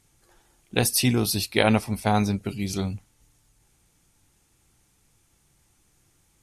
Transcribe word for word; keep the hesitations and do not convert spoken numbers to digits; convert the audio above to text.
Lässt Thilo sich gerne vom Fernsehen berieseln.